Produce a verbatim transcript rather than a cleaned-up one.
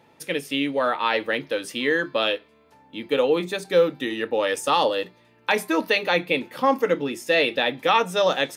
just going to see where I rank those here, but you could always just go do your boy a solid. I still think I can comfortably say that Godzilla X